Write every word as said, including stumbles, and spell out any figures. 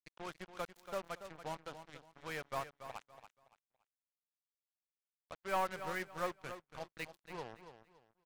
because you've got so much you want us to enjoy about life. But we are in a very broken, complex world.